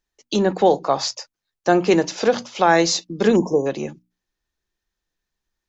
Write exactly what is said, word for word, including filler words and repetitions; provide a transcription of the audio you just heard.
yn 'e koelkast, dan kin it fruchtfleis brún kleurje.